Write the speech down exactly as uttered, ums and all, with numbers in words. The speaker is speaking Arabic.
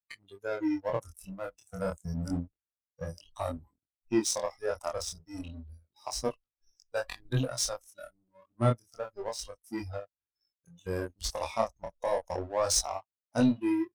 مثال مباراة التيمات الثلاثة من القانون هي صلاحيات على سبيل الحصر، لكن للأسف لأنه المادة الثلاثة وصلت فيها المصطلحات مطاطة وواسعة اللي